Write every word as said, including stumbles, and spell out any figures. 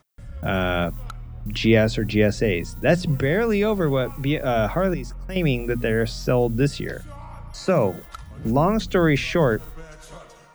uh, G S or G S As. That's barely over what B uh, Harley's claiming that they're sold this year. So, long story short,